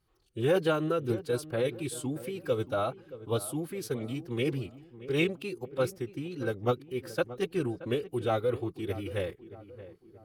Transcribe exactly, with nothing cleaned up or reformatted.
यह जानना दिलचस्प है कि सूफ़ी कविता व सूफ़ी संगीत में भी प्रेम की उपस्थिति लगभग एक सत्य के रूप में उजागर होती रही है।